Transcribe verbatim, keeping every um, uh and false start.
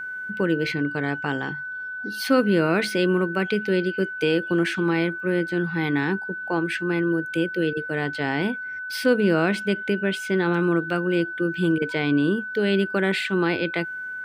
পরিবেশন করার পালা। সো ভিউয়ার্স, এই মুরব্বাটি তৈরি করতে কোনো সময়ের প্রয়োজন হয় না, খুব কম সময়ের মধ্যে তৈরি করা যায়। সো ভিউয়ার্স, দেখতে পাচ্ছেন আমার মুরব্বাগুলি একটু ভেঙে যায়নি। তৈরি করার সময় এটা